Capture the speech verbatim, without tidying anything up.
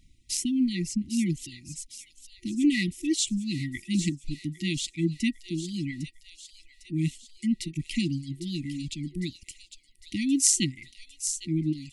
so nice and other things, that when I had fetched water and had put the dish, I dipped the water with into the kettle of water which I brought. They would say, they would laugh